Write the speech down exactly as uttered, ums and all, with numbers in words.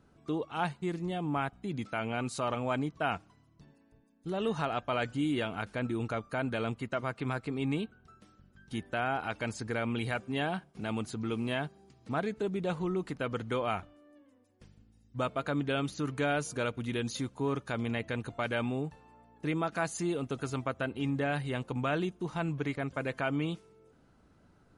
itu akhirnya mati di tangan seorang wanita. Lalu hal apa lagi yang akan diungkapkan dalam kitab Hakim-Hakim ini? Kita akan segera melihatnya, namun sebelumnya, mari terlebih dahulu kita berdoa. Bapa kami dalam surga, segala puji dan syukur kami naikkan kepadamu. Terima kasih untuk kesempatan indah yang kembali Tuhan berikan pada kami